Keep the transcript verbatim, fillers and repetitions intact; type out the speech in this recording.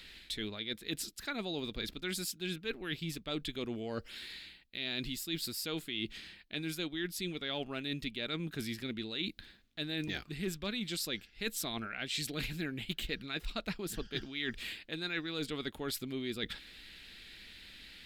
too. Like it's it's it's kind of all over the place. But there's this there's a bit where he's about to go to war, and he sleeps with Sophie, and there's that weird scene where they all run in to get him because he's going to be late. And then yeah. his buddy just like hits on her as she's laying there naked. And I thought that was a bit weird. And then I realized over the course of the movie, he's like,